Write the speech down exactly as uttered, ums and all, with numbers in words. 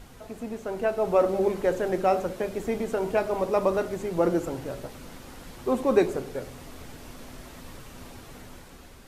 किसी भी संख्या का वर्गमूल कैसे निकाल सकते हैं, किसी भी संख्या का मतलब अगर किसी वर्ग संख्या का, तो उसको देख सकते हैं।